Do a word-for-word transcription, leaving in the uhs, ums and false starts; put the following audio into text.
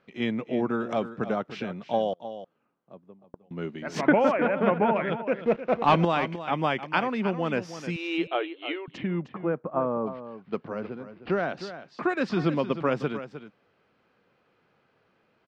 in order of production, all of the movies. That's my boy. That's my boy. I'm like, I'm like, I don't even want to see a YouTube clip of the president's dress. Criticism of the president.